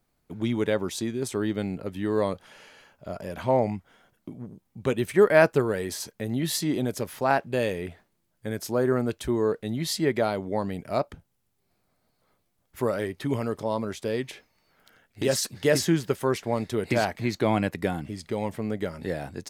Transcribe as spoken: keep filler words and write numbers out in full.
we would ever see this, or even a viewer on, uh, at home. But if you're at the race and you see, and it's a flat day, and it's later in the tour, and you see a guy warming up for a two hundred kilometer stage, guess guess who's the first one to attack? He's, he's going at the gun. He's going from the gun. Yeah, it's